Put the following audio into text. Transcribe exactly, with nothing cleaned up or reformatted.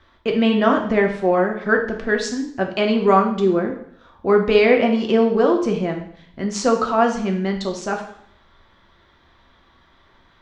It may not, therefore, hurt the person of any wrongdoer, or bear any ill will to him, and so cause him mental suffering.